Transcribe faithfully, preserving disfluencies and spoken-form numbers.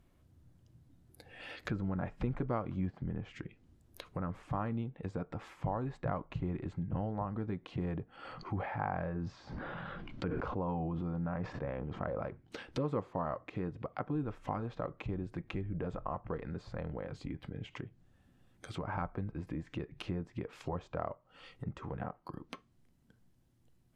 Because when I think about youth ministry, what I'm finding is that the farthest out kid is no longer the kid who has the clothes or the nice things, right? Like, those are far out kids, but I believe the farthest out kid is the kid who doesn't operate in the same way as youth ministry. Because what happens is these get, kids get forced out into an out group.